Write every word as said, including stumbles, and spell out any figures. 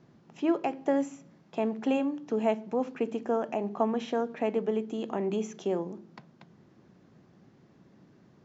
Few actors can claim to have both critical and commercial credibility on this scale.